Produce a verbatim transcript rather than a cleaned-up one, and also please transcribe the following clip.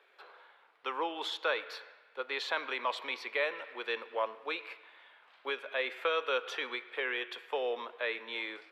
The rules state that the Assembly must meet again within one week, with a further two-week period to form a new